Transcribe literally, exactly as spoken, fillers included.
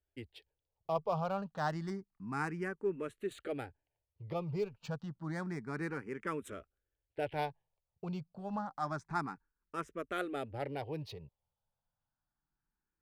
अपहरणकारीले मारियाको मस्तिष्कमा गम्भीर क्षति पुर्याउने गरेर हिर्काउँछ तथा उनी कोमा अवस्थामा अस्पतालमा भर्ना हुन्छिन्।